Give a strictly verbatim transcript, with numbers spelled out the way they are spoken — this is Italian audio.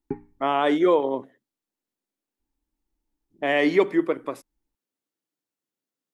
Ah, io, eh, io più per passione.